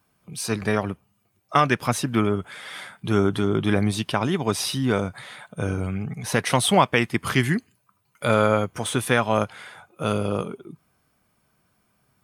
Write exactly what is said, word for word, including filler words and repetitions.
C'est d'ailleurs le un des principes de, de, de, de la musique art libre. Si euh, euh, cette chanson n'a pas été prévue euh, pour se faire euh, euh,